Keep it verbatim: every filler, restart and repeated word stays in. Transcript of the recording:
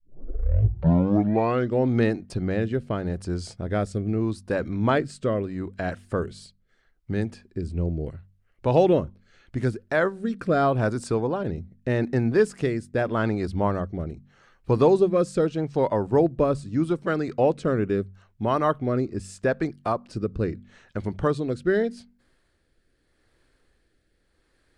Relying on Mint to manage your finances, I got some news that might startle you at first. Mint is no more. But hold on, because every cloud has its silver lining. And in this case, that lining is Monarch Money. For those of us searching for a robust, user-friendly alternative, Monarch Money is stepping up to the plate. And from personal experience,